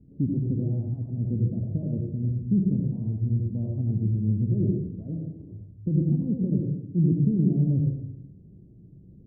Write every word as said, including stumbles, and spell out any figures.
people figure out how can I give the best service when institutional clients want to borrow hundreds of millions of dollars, right? So becoming sort of in between, almost